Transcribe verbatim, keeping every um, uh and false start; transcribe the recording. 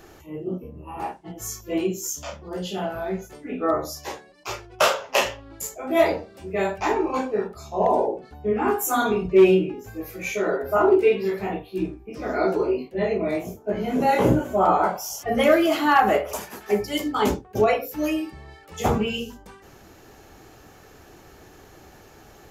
Okay, look at that. And his face, bloodshot eyes. Pretty gross. Okay, we got, I don't know what they're called. They're not zombie babies, they're for sure. Zombie babies are kind of cute. These are ugly. But anyway, put him back in the box. And there you have it. I did my wifely duty